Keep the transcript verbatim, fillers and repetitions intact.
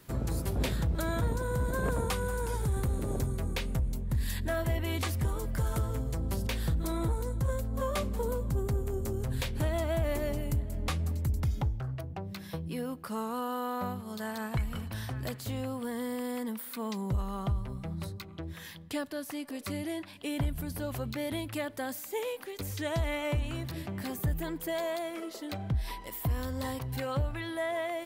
Now baby just go ghost. Ooh, ooh, ooh, hey. You called, I let you in and four walls. Kept our secrets hidden, eating fruit so forbidden. Kept our secrets safe, cause the temptation, it felt like pure relay.